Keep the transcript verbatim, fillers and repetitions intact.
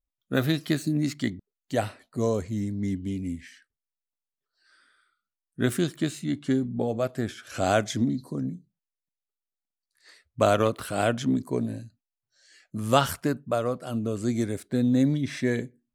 رفیق کسی نیست که گهگاهی میبینیش. رفیق کسیه که بابتش خرج میکنی، برات خرج میکنه، وقتت برات اندازه گرفته نمیشه